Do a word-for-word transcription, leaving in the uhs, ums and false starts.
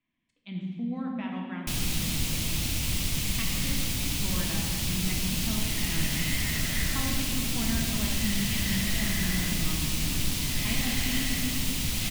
and four battleground stations: Texas, Florida, New Mexico, and Maryland. Politics reporter election